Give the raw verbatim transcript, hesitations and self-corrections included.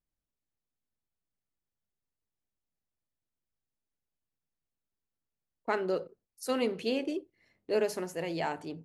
Quando sono in piedi, loro sono sdraiati.